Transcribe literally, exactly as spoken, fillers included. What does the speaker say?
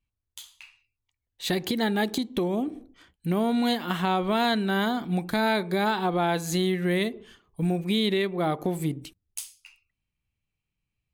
Shakira Nakito n'omwe aha baana mukaaga abazairwe omu bwire bwa covid.